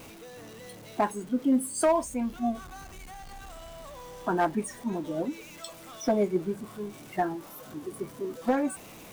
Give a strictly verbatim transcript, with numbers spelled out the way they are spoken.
that is looking so simple on our beautiful model. So there's a beautiful dress, a beautiful, very